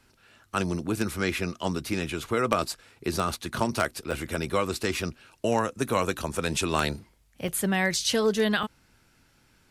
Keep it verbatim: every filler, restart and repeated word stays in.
Anyone with information on the teenagers' whereabouts is asked to contact Letterkenny Garda Station or the Garda Confidential line. It's the Marriage Children